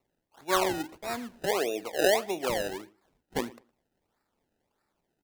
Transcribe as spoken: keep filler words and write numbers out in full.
grown tenfold all the way from